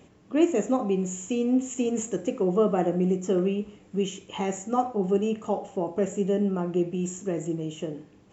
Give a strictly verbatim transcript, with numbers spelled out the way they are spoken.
Grace has not been seen since the takeover by the military, which has not overtly called for President Mugabe's resignation